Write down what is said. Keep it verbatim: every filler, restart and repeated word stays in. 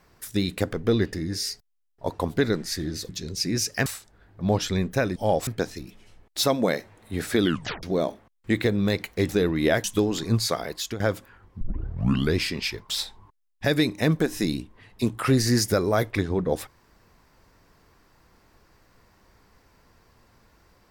the capabilities or competencies of agencies and emotional intelligence of empathy. Somewhere you feel it well. You can make it they react to those insights to have relationships. Having empathy increases the likelihood of